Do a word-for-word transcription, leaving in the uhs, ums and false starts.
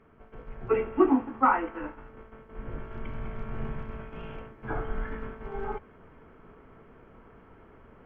But it wouldn't surprise her.